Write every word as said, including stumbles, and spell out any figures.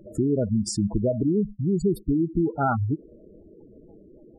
feira vinte e cinco de abril, diz respeito a